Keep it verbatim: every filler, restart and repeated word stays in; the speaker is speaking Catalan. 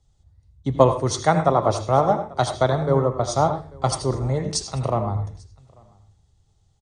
I pel foscant de la vesprada esperem veure passar estornells en ramat.